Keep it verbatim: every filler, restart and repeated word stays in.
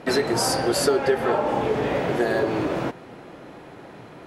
Music is, was so different than